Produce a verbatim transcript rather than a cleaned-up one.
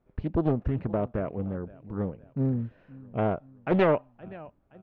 People don't think about that when they're brewing. Mm. Uh, I know. I know.